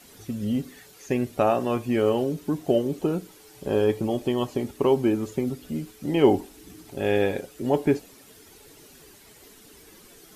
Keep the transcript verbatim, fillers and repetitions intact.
conseguir sentar no avião por conta é, que não tem um assento para obeso, sendo que, meu, é, uma pessoa